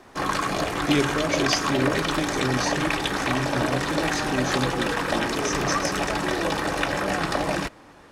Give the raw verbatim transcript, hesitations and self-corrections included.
The approach is theoretically conceived to find an optimal solution to all exists.